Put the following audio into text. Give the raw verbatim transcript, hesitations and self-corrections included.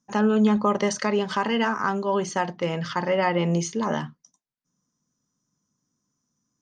Kataluniako ordezkarien jarrera hango gizarteen jarreraren isla da.